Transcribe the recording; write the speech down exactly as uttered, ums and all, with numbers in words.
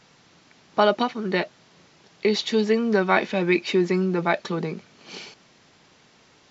but apart from that it's choosing the right fabric choosing the right clothing